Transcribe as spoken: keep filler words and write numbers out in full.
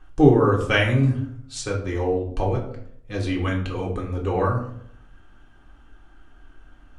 "Poor thing," said the old poet, as he went to open the door.